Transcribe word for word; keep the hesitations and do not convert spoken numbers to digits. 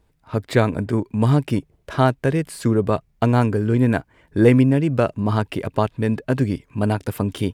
ꯍꯛꯆꯥꯡ ꯑꯗꯨ ꯃꯍꯥꯛꯀꯤ ꯊꯥ ꯇꯔꯦꯠ ꯁꯨꯔꯕ ꯑꯉꯥꯡꯒ ꯂꯣꯏꯅꯅ ꯂꯩꯃꯤꯟꯅꯔꯤꯕ ꯃꯍꯥꯛꯀꯤ ꯑꯦꯄꯥꯔꯠꯃꯦꯟꯠ ꯑꯗꯨꯒꯤ ꯃꯅꯥꯛꯇ ꯐꯪꯈꯤ꯫